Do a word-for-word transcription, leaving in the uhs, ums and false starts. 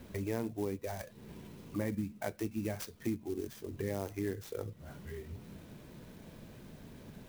A young boy got, maybe, I think he got some people that's from down here, so.